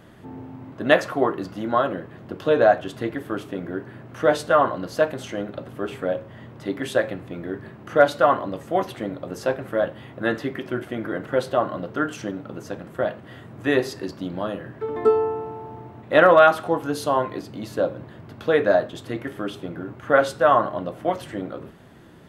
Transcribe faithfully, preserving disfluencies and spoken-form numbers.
The next chord is D minor. To play that, just take your first finger, press down on the second string of the first fret, take your second finger, press down on the fourth string of the second fret, and then take your third finger and press down on the third string of the second fret. This is D minor. And our last chord for this song is E seven. To play that, just take your first finger, press down on the fourth string of the